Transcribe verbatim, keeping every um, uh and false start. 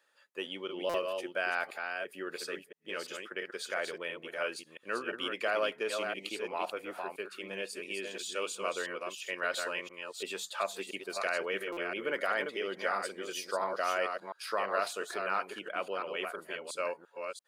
that you would love to back if you were to say, you know, just predict this guy to win? Because in order to beat a guy like this, you need to keep him off of you for fifteen minutes, and he is just so smothering with his chain wrestling. It's just tough to keep this guy away from you. And even a guy in Taylor Johnson, who's a strong guy, strong wrestler, could not keep Evelyn away from him. So